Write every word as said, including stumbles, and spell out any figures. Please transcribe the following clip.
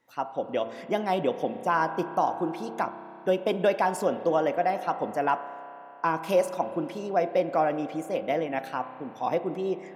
ครับผมเดี๋ยวยังไงเดี๋ยวผมจะติดต่อคุณพี่กลับโดยเป็นโดยการส่วนตัวเลยก็ได้ครับผมจะรับเคสของคุณพี่ไว้เป็นกรณีพิเศษได้เลยนะครับผมขอให้คุณพี่